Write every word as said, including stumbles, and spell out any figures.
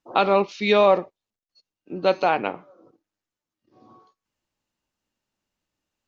en el fiord de Tana?